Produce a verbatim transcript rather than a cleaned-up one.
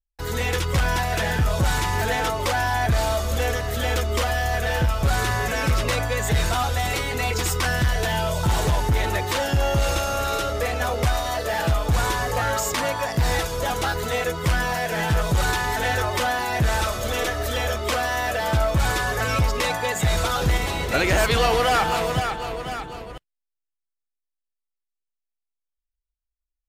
Let it ride out, let it ride out, let it, let it ride out. These niggas ain't ballin', they just smile out. I walk in the club and I wild out. First nigga act up, I let it ride out, let it ride out, let it, let it ride out. These niggas ain't ballin'. That nigga Heavy Low, what up?